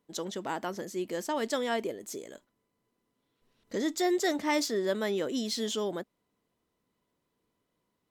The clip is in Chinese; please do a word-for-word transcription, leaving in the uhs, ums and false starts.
中就把它当成是一个稍微重要一点的节了。可是真正开始人们有意识说我们